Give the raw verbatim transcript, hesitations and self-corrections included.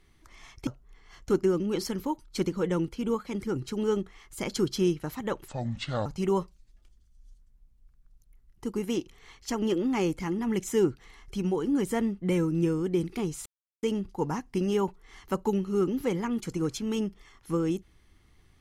Thủ tướng Nguyễn Xuân Phúc, Chủ tịch Hội đồng thi đua khen thưởng Trung ương sẽ chủ trì và phát động phong trào thi đua. Thưa quý vị, trong những ngày tháng năm lịch sử thì mỗi người dân đều nhớ đến ngày sinh của Bác kính yêu và cùng hướng về Lăng Chủ tịch Hồ Chí Minh với